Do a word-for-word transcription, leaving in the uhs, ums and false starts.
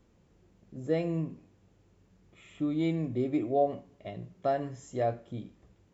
Zeng Shouyin David Wong and Tan Siah Kwee